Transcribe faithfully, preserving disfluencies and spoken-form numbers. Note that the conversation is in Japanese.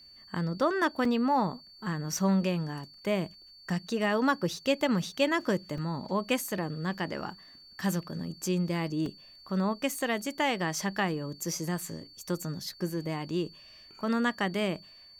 あのどんな子にもあの尊厳があって、楽器がうまく弾けても弾けなくってもオーケストラの中では家族の一員であり、このオーケストラ自体が社会を映し出す一つの縮図であり、この中で